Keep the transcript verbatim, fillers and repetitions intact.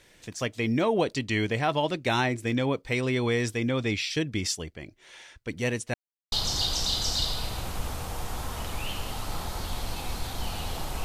It's like they know what to do. They have all the guides. They know what paleo is. They know they should be sleeping. But yet it's that.